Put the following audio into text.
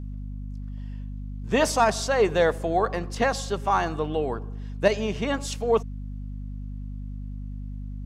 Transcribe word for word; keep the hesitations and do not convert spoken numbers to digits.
This I say, therefore, and testify in the Lord, that ye henceforth